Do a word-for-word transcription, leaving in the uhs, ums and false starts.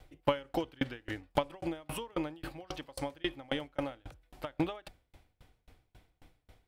Fireco три дэ Green. Подробные обзоры на них можете посмотреть на моем канале. Так, ну давайте